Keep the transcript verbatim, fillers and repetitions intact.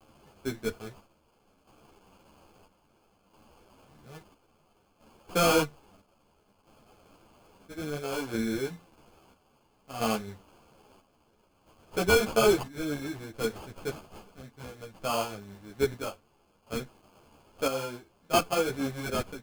Exactly. So, this is an overview. Um, so those folks really use it like success and mental and they've got, right? So, that part is usually that like